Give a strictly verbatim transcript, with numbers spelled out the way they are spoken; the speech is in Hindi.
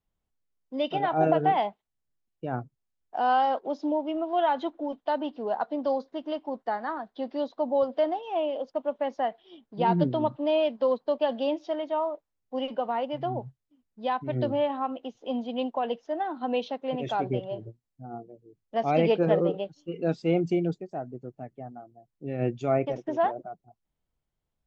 लेकिन आपको पता और है, क्या? आ, उस मूवी में वो राजू कूदता भी क्यों है? अपनी दोस्ती के लिए कूदता है ना, क्योंकि उसको बोलते नहीं है उसका प्रोफेसर, या हम्म तो तुम हम्म अपने दोस्तों के अगेंस्ट चले जाओ, पूरी गवाही दे दो, हम्म या फिर हम्म तुम्हें हम इस इंजीनियरिंग कॉलेज से ना हमेशा के लिए निकाल इन्वेस्टिगेट कर देंगे, दो। हाँ वही। और एक रस्टिकेट कर देंगे। से, सेम सीन उसके साथ भी तो था, क्या नाम है, जॉय किसके करके एक साथ? लड़का था।